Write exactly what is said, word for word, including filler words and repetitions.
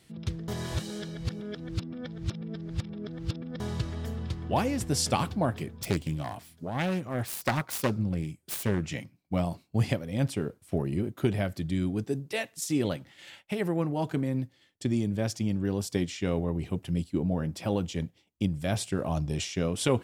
Why is the stock market taking off? Why are stocks suddenly surging? Well, we have an answer for you. It could have to do with the debt ceiling. Hey, everyone, welcome in to the Investing in Real Estate show, where we hope to make you a more intelligent investor on this show. So